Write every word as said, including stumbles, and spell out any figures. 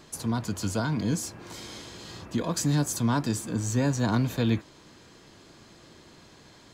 Tomate zu sagen ist, die Ochsenherztomate ist sehr, sehr anfällig